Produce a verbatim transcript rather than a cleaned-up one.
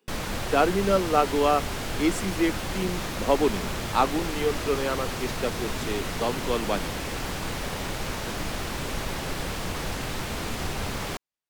Terminal লাগোয়া ACZ তিন ভবনে আগুন নিয়ন্ত্রণে আনার চেষ্টা করছে দমকল বাহিনী।